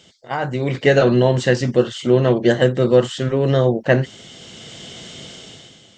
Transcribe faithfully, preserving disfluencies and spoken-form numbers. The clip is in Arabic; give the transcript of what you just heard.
قعد يقول كده وان هو مش هيسيب برشلونة وبيحب برشلونة وكان